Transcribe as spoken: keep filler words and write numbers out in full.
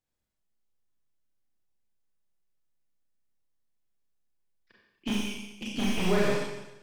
Y, y, y bueno,